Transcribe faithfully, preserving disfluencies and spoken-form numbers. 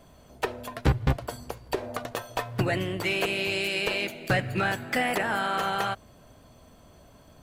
वंदे पद्मकरा।